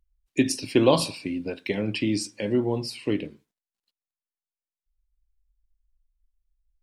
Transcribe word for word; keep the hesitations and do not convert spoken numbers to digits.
It's the philosophy that guarantees everyone's freedom.